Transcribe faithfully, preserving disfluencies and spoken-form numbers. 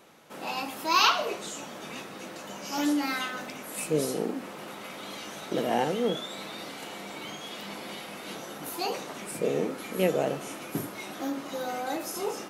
Sim. Bravo. Sim. Sim. E agora? Um corpo.